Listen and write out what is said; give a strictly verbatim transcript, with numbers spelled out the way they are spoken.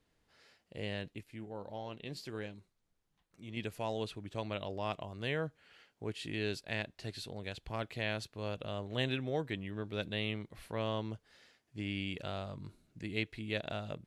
And if you are on Instagram, you need to follow us. We'll be talking about it a lot on there, which is at Texas Oil and Gas Podcast. But um, Landon Morgan, you remember that name from the um, the A P, uh,